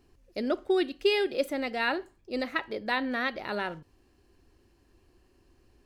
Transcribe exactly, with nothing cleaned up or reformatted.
e nokkuuji keewɗi e Sénégal ina haɗɗi ɗannaade alarba